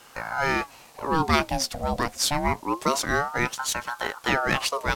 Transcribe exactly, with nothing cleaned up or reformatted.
uh, rollback is to roll back the server, replace all versions of it that, that were actually like